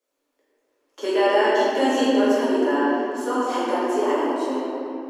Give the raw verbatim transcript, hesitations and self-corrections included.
게다가 깃까지 있던 참이가 썩 달갑지 않았죠.